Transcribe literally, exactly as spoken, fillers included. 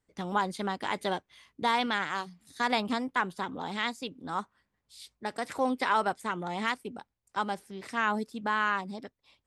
ทั้งวันใช่ไหมก็อาจจะแบบได้มาอ่ะค่าแรงขั้นต่ำสามร้อยห้าสิบเนาะแล้วก็คงจะเอาแบบสามร้อยห้าสิบอะเอามาซื้อข้าวให้ที่บ้านให้แบบ